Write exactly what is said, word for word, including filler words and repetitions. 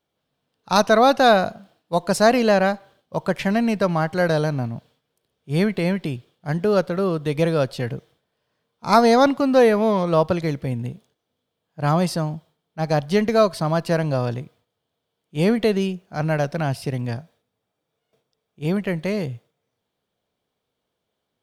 ఆ తర్వాత ఒక్కసారి ఇలారా, ఒక్క క్షణం నీతో మాట్లాడాలన్నాను. ఏమిటేమిటి అంటూ అతడు దగ్గరగా వచ్చాడు. ఆమె ఏమనుకుందో ఏమో లోపలికి వెళ్ళిపోయింది. రామేశం, నాకు అర్జెంటుగా ఒక సమాచారం కావాలి. ఏమిటది అన్నాడు అతను ఆశ్చర్యంగా. ఏమిటంటే